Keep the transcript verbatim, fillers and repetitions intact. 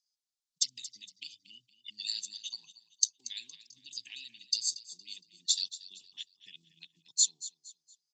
تقدر تنبهني إن لازم أتحرك، ومع الوقت قدرت أتعلم إن الجلسة الطويلة بدون مشاكل أكثر مما كنت أتصور.